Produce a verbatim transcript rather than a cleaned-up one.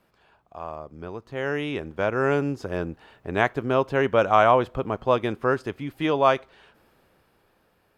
uh, military and veterans and, and active military, but I always put my plug in first. If you feel like